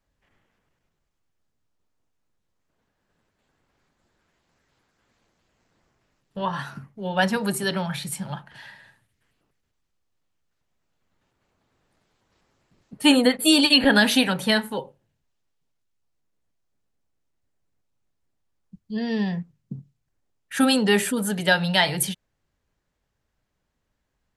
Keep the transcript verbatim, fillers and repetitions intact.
哇，我完全不记得这种事情了。对，你的记忆力可能是一种天赋。嗯，说明你对数字比较敏感，尤其是